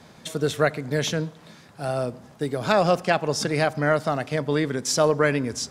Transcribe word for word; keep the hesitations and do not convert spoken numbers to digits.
for this recognition. Uh, the Ohio Health Capital City Half Marathon, I can't believe it, it's celebrating its